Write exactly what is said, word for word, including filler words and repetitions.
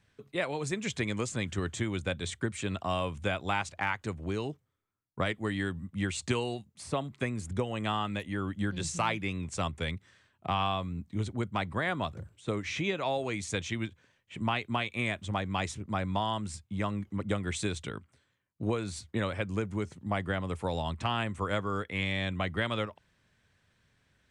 Yeah, what was interesting in listening to her, too, was that description of that last act of will, right, where you're you're still, something's going on that you're you're mm-hmm. deciding something. Um, it was with my grandmother. So she had always said she was, she, my my aunt, so my, my, my mom's young younger sister, was, you know, had lived with my grandmother for a long time, forever, and my grandmother